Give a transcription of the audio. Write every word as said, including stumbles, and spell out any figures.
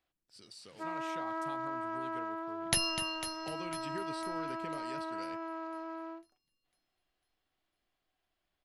So, so it's not a shock. Tom Herman's really good at recruiting. Although, did you hear the story that came out yesterday?